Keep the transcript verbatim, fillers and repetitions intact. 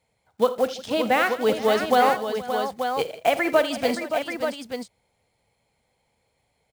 What what she came back with was, well, with was, well, everybody's been, everybody's been.